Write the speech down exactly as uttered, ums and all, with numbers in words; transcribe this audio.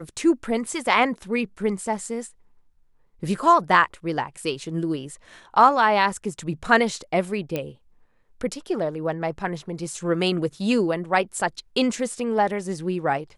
of two princes and three princesses? If you call that relaxation, Louise, all I ask is to be punished every day, particularly when my punishment is to remain with you and write such interesting letters as we write.